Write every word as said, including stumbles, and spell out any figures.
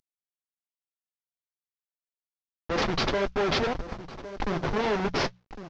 This extra portion includes